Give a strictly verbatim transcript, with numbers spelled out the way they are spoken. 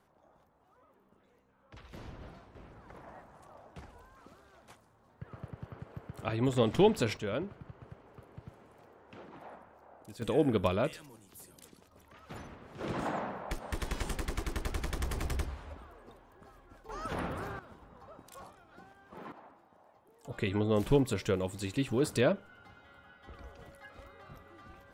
Ah, ich muss noch einen Turm zerstören. Jetzt wird da oben geballert. Okay, ich muss noch einen Turm zerstören offensichtlich. Wo ist der?